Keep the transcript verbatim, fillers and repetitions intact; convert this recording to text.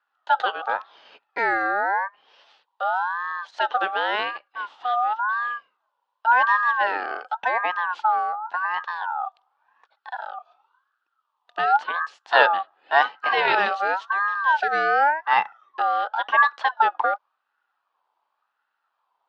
Så kan vi det. Så kan det være.